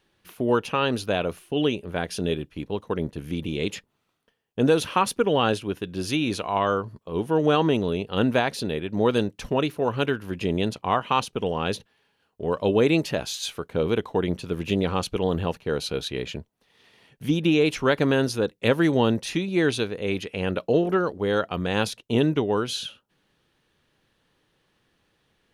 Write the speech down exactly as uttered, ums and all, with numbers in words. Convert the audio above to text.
four times that of fully vaccinated people, according to V D H. And those hospitalized with the disease are overwhelmingly unvaccinated. More than twenty-four hundred Virginians are hospitalized or awaiting tests for COVID, according to the Virginia Hospital and Healthcare Association. V D H recommends that everyone two years of age and older wear a mask indoors